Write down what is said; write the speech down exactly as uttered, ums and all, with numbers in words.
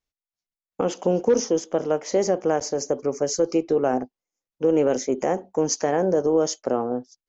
Els concursos per l'accés a places de professor titular d'universitat constaran de dues proves.